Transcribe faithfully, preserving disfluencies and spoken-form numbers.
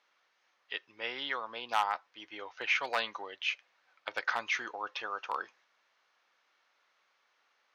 It may or may not be the official language of the country or territory.